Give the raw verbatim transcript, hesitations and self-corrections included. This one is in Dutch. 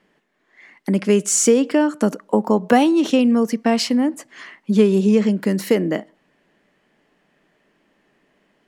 En ik weet zeker dat ook al ben je geen multipassionate, je je hierin kunt vinden.